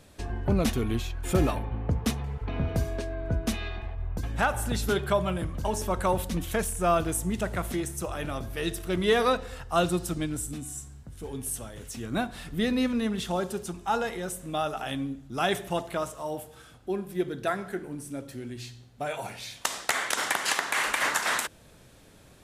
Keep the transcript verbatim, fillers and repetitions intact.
Und natürlich für lau. Herzlich willkommen im ausverkauften Festsaal des Mietercafés zu einer Weltpremiere, also zumindest für uns zwei jetzt hier. Ne? Wir nehmen nämlich heute zum allerersten Mal einen Live-Podcast auf und wir bedanken uns natürlich bei euch.